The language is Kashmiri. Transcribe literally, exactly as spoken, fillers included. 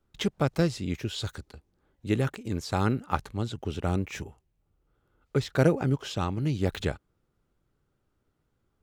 مےٚ چھےٚ پتاہ ز یہ چھ سخت ییٚلہ اکھ انسان اتھ منٛز گزران چھ۔ أسۍ کرو امیک سامنہٕ یکجا۔